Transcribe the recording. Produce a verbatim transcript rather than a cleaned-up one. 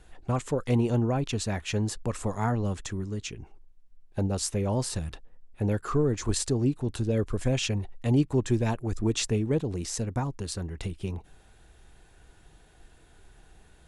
not for any unrighteous actions, but for our love to religion. And thus they all said, and their courage was still equal to their profession, and equal to that with which they readily set about this undertaking.